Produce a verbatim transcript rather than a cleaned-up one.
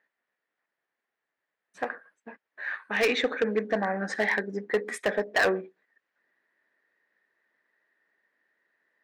صح، صح. وحقيقي شكرًا جدًا على نصايحك دي، بجد استفدت أوي.